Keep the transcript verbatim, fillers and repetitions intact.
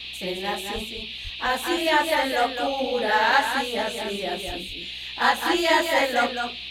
Es así, así hace locura, así, así, así, así hace locura.